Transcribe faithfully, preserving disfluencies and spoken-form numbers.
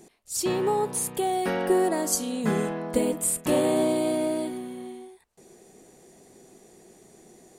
下野暮らしうってつけ。